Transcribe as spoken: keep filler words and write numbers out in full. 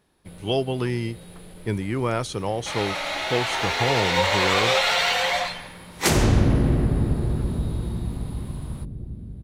globally in the U S and also close to home here.